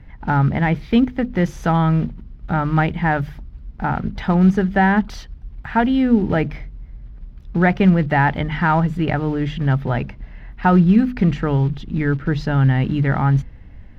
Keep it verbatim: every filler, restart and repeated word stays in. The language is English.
Um, and I think that this song uh, might have um, tones of that. How do you, like, reckon with that, and how has the evolution of, like, how you've controlled your persona either on